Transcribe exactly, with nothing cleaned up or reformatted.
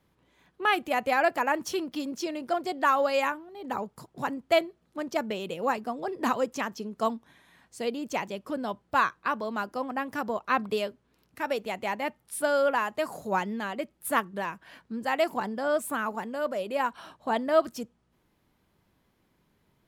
莫定定咧甲咱凊金，像你讲这老的啊，你老翻颠，阮才袂咧。我会讲，阮老的诚成功，所以你食者困落饱，啊无嘛讲咱较无压力。较袂定定咧做啦，咧烦啦，咧杂啦，毋知咧烦恼啥，烦恼袂了，烦恼一